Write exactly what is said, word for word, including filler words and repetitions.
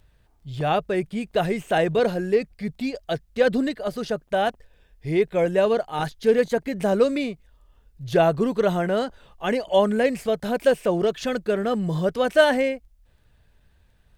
यापैकी काही सायबर हल्ले किती अत्याधुनिक असू शकतात हे कळल्यावर आश्चर्यचकित झालो मी. जागरूक राहणं आणि ऑनलाइन स्वतःचं संरक्षण करणं महत्त्वाचं आहे.